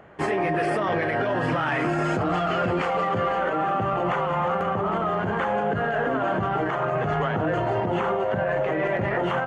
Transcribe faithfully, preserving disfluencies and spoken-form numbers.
Singing the song and it goes like